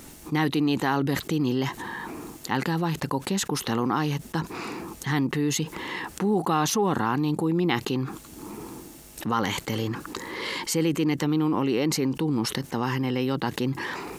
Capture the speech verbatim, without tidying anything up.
Näytin niitä Albertinille. Älkää vaihtako keskustelun aihetta, hän pyysi. Puhukaa suoraan niin kuin minäkin. Valehtelin. Selitin, että minun oli ensin tunnustettava hänelle jotakin.